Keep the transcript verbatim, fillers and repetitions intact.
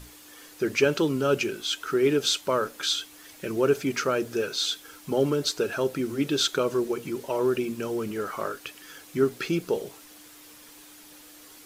They're gentle nudges, creative sparks, and what if you tried this? Moments that help you rediscover what you already know in your heart. Your people